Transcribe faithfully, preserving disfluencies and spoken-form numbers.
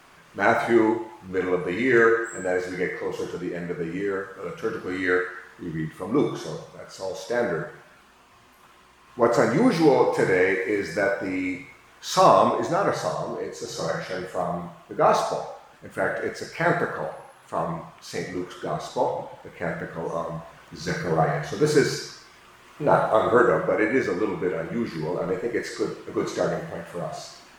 Matthew, middle of the year, and as we get closer to the end of the year, the liturgical year, we read from Luke, so that's all standard. What's unusual today is that the psalm is not a psalm, it's a selection from the gospel. In fact, it's a canticle from Saint Luke's gospel, the canticle of Zechariah. So this is not unheard of, but it is a little bit unusual, and I think it's good, a good starting point for us